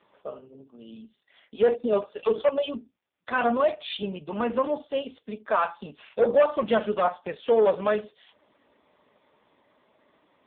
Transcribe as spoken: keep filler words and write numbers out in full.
falando inglês. E assim, eu, eu sou meio... Cara, não é tímido, mas eu não sei explicar, assim. Eu gosto de ajudar as pessoas, mas...